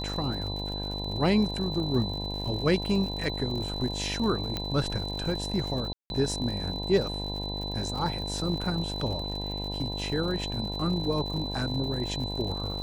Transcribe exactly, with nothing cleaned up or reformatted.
triumph rang through the room, awaking echoes which surely must have touched the heart of this man if, as I had sometimes thought, he cherished an unwelcome admiration for her.